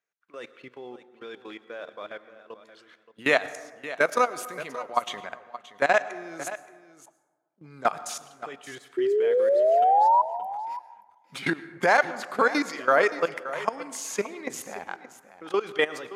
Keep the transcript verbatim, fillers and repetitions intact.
Like, people really believe that about heavy metal music? Yes. Yeah. That's what I was thinking about watching that. Watching that is that is nuts. You play Judas Priest backwards and kill yourself. Dude, that was crazy, right? Like, how insane is that? There's all these bands like